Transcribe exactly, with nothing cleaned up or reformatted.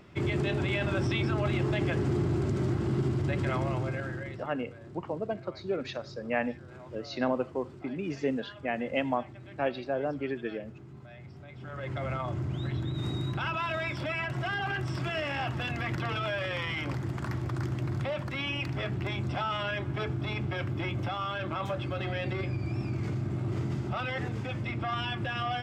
You're getting into the end of the season, what are you thinking? Thinking I want to win every race. Hani bu konuda ben katılıyorum şahsen. Yani e, sinemada korku filmi izlenir. Yani en mantıklı tercihlerden biridir yani. Thanks, thanks for everybody coming out. How about a race fan, Donovan Smith and Victor Lane? fifty fifty time, fifty fifty time. How much money, Randy? one hundred fifty-five dollars.